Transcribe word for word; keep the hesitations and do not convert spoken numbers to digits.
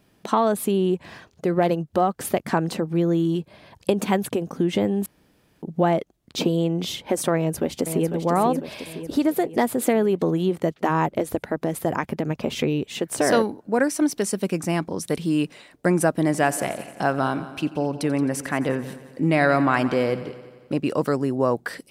policy, through writing books that come to really intense conclusions, what change historians wish to see in the world. He doesn't necessarily believe that that is the purpose that academic history should serve. So what are some specific examples that he brings up in his essay of um, people doing this kind of narrow-minded, maybe overly woke